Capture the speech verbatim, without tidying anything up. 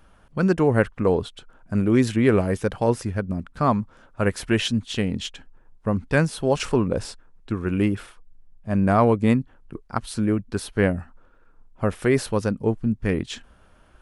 When the door had closed and Louise realized that Halsey had not come, her expression changed from tense watchfulness to relief, and now again to absolute despair. Her face was an open page.